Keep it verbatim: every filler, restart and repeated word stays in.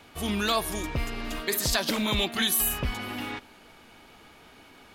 Vous me love vous, et c'est chaque jour moi mon plus.